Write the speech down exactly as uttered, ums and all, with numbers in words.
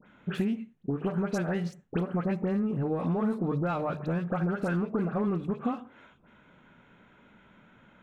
فيه وتروح مثلا عايز تروح مكان تاني هو مرهق وبتضيع وقت، فاهم؟ فاحنا مثلا ممكن نحاول نظبطها